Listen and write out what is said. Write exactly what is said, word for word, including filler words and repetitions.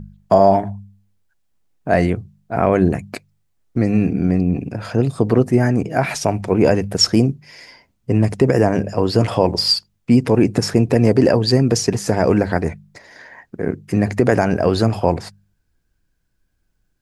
اه ايوه، اقول لك. من من خلال خبرتي يعني احسن طريقة للتسخين انك تبعد عن الاوزان خالص. في طريقة تسخين تانية بالاوزان بس لسه هقول لك عليها. انك تبعد عن الاوزان خالص.